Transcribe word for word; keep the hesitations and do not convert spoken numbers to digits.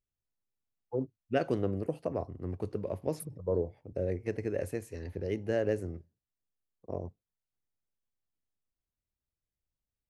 لا كنا بنروح طبعا، لما كنت بقى في مصر كنت بروح، ده كده كده اساسي يعني، في العيد ده لازم. اه.